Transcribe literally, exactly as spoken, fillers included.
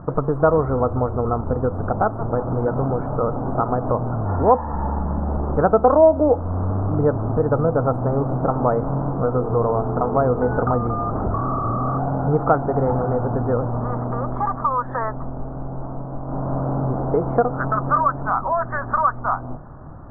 По бездорожью, возможно, нам придется кататься, поэтому я думаю, что это самое то. Оп! Ребята, дорогу! Мне передо мной даже остановился трамвай. Это здорово. Трамвай умеет тормозить. Не в каждой игре они умеют это делать. Диспетчер слушает. Диспетчер? Это срочно! Очень срочно!